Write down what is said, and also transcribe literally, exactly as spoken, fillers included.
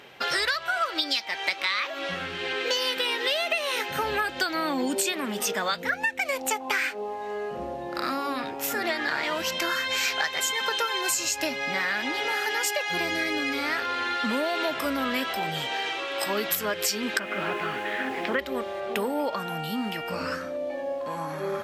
鱗を見にゃかったかい？めでめで、困ったな。うちへの道が分かんなくなっちゃった。うん、釣れないお人、私のことを無視して何にも話してくれないのね。盲目の猫に、こいつは人格破綻、それと銅あの人魚か。